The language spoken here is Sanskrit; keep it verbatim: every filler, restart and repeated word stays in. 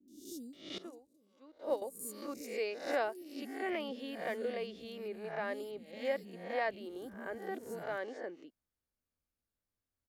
जूथो जुत्से च चिक्कणैः तण्डुलैः निर्मितानि बियर् इत्यादीनि अन्तर्भूतानि सन्ति।